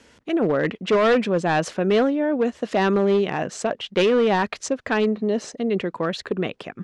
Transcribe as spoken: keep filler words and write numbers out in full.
In a word, George was as familiar with the family as such daily acts of kindness and intercourse could make him.